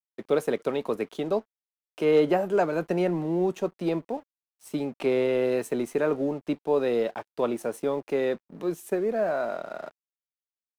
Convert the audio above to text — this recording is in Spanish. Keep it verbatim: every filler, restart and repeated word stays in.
lectores electrónicos de Kindle, que ya la verdad tenían mucho tiempo sin que se le hiciera algún tipo de actualización que pues se viera